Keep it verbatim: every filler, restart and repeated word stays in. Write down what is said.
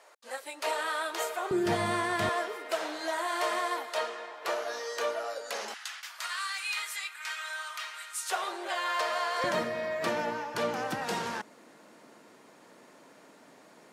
Nothing comes from love but love. Why is it growing stronger?